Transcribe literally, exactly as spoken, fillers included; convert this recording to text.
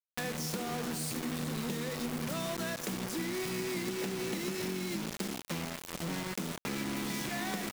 It's all receiving here, you know that's the deep.